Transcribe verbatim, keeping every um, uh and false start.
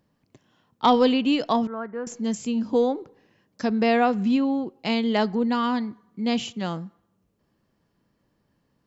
Our Lady of Lourdes Nursing Home, Canberra View and Laguna National.